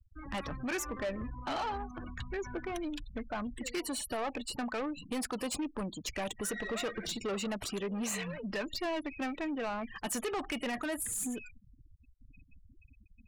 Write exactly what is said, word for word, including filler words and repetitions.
Ето, разпокани. О, razpokani. Doufám. Počkej, co z toho? Proč tam kaluž? Jen skutečný puntičkář by se pokoušel utřít louži na přírodní zemi. Dobře, tak nám tam dělám. A co ty bobky, ty nakonec